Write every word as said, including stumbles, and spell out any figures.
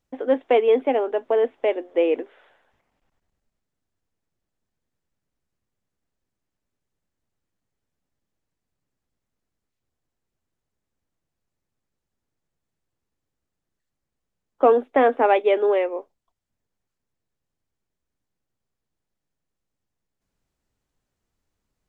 Es una experiencia que no te puedes perder. Constanza Valle Nuevo.